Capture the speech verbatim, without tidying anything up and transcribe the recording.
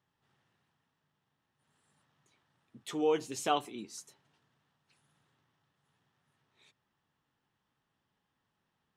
towards the southeast.